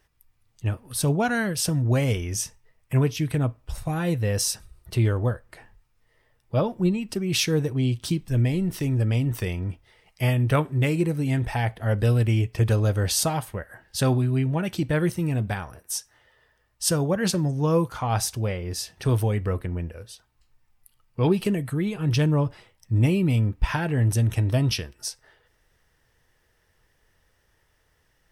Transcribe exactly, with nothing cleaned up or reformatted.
You know, so what are some ways in which you can apply this to your work? Well, we need to be sure that we keep the main thing the main thing and don't negatively impact our ability to deliver software. So we, we want to keep everything in a balance. So what are some low-cost ways to avoid broken windows? Well, we can agree on general naming patterns and conventions.